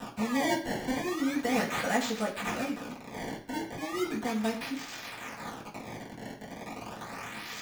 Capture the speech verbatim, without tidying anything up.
New dance that I should like to learn. Maybe done by